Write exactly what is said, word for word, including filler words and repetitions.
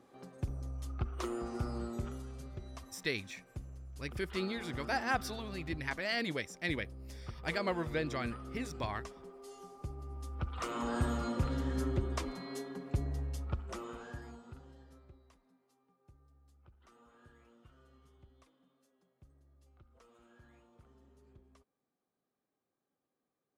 stage. Like fifteen years ago. That absolutely didn't happen. Anyways, anyway, I got my revenge on his bar.